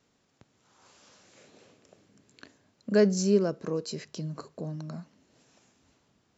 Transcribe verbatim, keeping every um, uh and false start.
годзилла против кинг конга